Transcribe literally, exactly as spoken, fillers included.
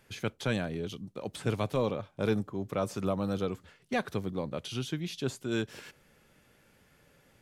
doświadczenia obserwatora rynku pracy dla menedżerów. Jak to wygląda? Czy rzeczywiście